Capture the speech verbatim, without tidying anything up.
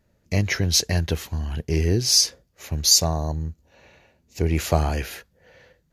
entrance antiphon is from Psalm thirty-five.